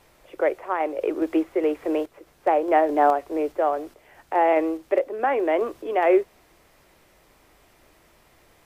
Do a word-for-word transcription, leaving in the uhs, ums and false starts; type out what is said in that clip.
such a great time, it would be silly for me to say, no, no, I've moved on. Um, but at the moment, you know,